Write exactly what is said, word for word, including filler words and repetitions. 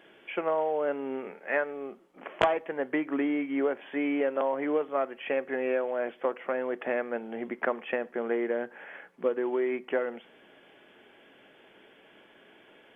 and and fight in a big league, U F C. You know, he was not a champion yet when I started training with him, and he became champion later. But the way he carried himself